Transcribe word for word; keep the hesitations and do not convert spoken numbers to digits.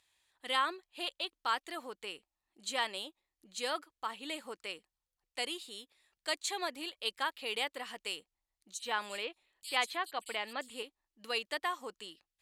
राम हे एक पात्र होते ज्याने जग पाहिले होते, तरीही कच्छमधील एका खेड्यात राहते, ज्यामुळे त्याच्या कपड्यांमध्ये द्वैतता होती.